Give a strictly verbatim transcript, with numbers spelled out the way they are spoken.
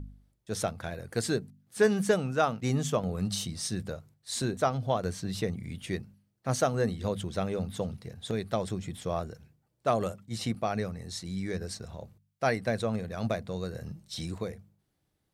就散开了。可是真正让林爽文起事的是彰化的知县于俊，他上任以后主张用重点，所以到处去抓人。到了一七八六年十一月的时候，大理戴庄有两百多个人集会，